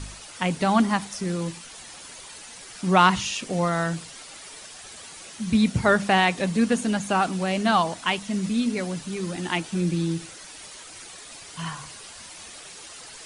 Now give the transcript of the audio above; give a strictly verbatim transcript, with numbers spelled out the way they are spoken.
I don't have to rush or be perfect or do this in a certain way. No, I can be here with you and I can be